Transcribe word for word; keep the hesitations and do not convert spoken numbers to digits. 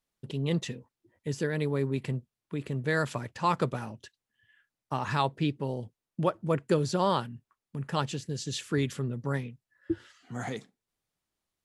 looking into. Is there any way we can we can verify, talk about uh, how people, what what goes on when consciousness is freed from the brain? Right.